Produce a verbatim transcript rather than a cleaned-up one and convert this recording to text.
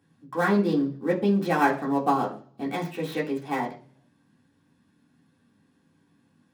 grinding, ripping jar from above, and Esdras shook his head.